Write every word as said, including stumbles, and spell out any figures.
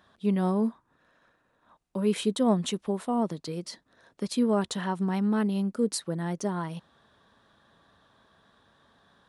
you know, or if you don't, your poor father did, that you are to have my money and goods when I die.